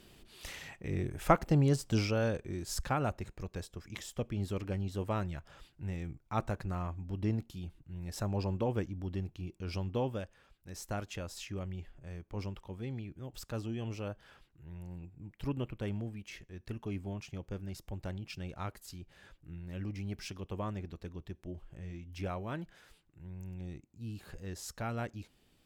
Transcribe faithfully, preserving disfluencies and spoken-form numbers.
Faktem jest, że skala tych protestów, ich stopień zorganizowania, atak na budynki samorządowe i budynki rządowe, starcia z siłami porządkowymi, no, wskazują, że trudno tutaj mówić tylko i wyłącznie o pewnej spontanicznej akcji ludzi nieprzygotowanych do tego typu działań. Ich skala, ich